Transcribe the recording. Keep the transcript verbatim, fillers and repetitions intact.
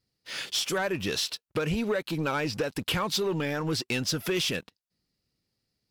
strategist, but he recognized that the counsel of man was insufficient.